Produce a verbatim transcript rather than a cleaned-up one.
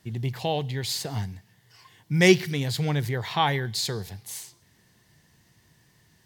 to be called your son. Make me as one of your hired servants.